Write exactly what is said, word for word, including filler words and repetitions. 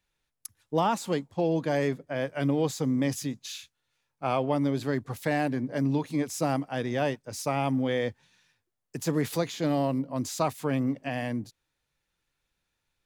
Last week, Paul gave a, an awesome message, uh, one that was very profound, and, and looking at Psalm eighty-eight, a psalm where it's a reflection on, on suffering and